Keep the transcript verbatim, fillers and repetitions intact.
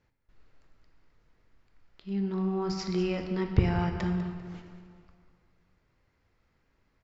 кино след на пятом